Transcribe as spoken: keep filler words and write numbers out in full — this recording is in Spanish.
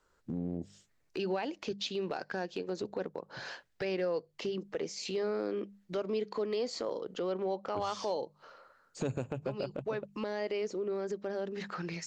Uf, Igual, qué chimba, cada quien con su cuerpo. Pero qué impresión dormir con eso. Yo duermo boca ush. abajo. Como hijo de madres uno hace para dormir con eso.